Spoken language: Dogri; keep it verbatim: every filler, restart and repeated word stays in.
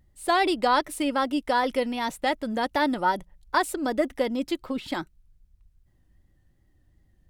साढ़ी गाह्क सेवा गी काल करने आस्तै तुं'दा धन्नवाद। अस मदद करने च खुश आं।